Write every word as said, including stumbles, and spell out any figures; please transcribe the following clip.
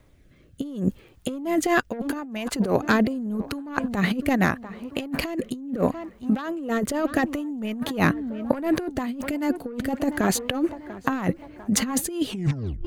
ᱤᱧ ᱮᱱᱟᱡᱟᱜ ᱚᱠᱟ ᱢᱮᱪ ᱫᱚ ᱟᱹᱰᱤ ᱧᱩᱛᱩᱢᱟᱱ ᱛᱟᱦᱮᱸ ᱠᱟᱱᱟ, ᱮᱱᱠᱷᱟᱱ ᱤᱧ ᱫᱚ ᱵᱟᱝ ᱞᱟᱡᱟᱣ ᱠᱟᱛᱮᱧ ᱢᱮᱱ ᱠᱮᱭᱟ ᱚᱱᱟ ᱫᱚ ᱛᱟᱦᱮᱸ ᱠᱟᱱᱟ ᱠᱳᱞᱠᱟᱛᱟ ᱠᱟᱥᱴᱚᱢᱥ ᱟᱨ ᱡᱷᱟᱸᱥᱤ ᱦᱤᱨᱳ ᱾